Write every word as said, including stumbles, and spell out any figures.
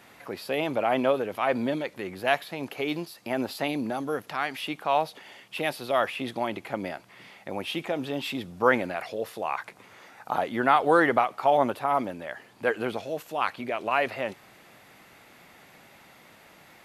same, but I know that if I mimic the exact same cadence and the same number of times she calls, chances are she's going to come in. And when she comes in, she's bringing that whole flock. Uh, you're not worried about calling a tom in there. there. There's a whole flock. You got live hens.